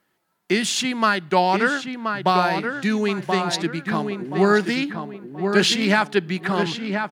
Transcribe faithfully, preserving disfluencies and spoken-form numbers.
Is she my daughter she my by daughter doing by things to become worthy? To become worthy? Does she have to become